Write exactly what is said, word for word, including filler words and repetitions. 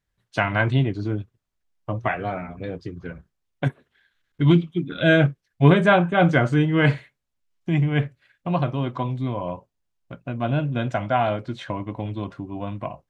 讲难听一点就是很摆烂啊，没有竞争。不不呃，我会这样这样讲是因为是因为他们很多的工作哦，呃反正人长大了就求一个工作，图个温饱。